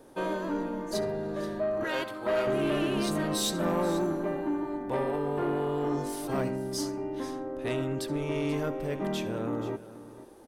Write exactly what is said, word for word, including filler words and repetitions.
red wellies and snowball fights paint me a picture